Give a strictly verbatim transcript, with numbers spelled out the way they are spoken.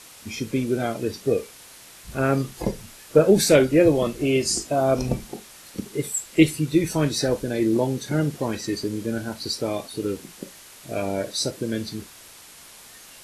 you should be without this book. Um, but also the other one is um, if if you do find yourself in a long-term crisis and you're going to have to start sort of uh, supplementing